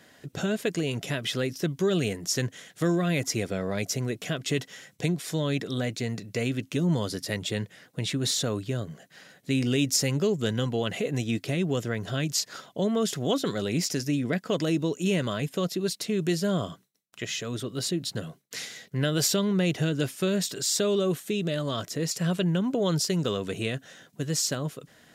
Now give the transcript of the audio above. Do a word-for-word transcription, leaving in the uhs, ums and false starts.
It perfectly encapsulates the brilliance and variety of her writing that captured Pink Floyd legend David Gilmour's attention when she was so young. The lead single, the number one hit in the U K, Wuthering Heights, almost wasn't released as the record label E M I thought it was too bizarre. Just shows what the suits know. Now, the song made her the first solo female artist to have a number one single over here with herself.